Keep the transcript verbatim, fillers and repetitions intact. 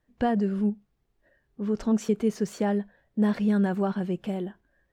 Pas de vous. Votre anxiété sociale n'a rien à voir avec elle.